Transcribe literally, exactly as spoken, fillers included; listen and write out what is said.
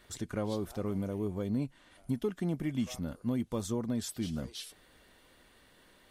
после кровавой Второй мировой войны не только неприлично, но и позорно и стыдно.